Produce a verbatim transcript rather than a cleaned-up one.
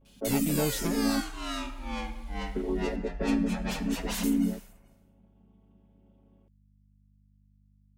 Reading those things?